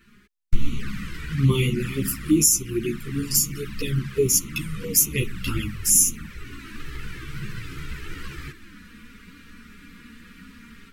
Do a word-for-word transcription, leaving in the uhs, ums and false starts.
My life is ridiculously tempestuous at times.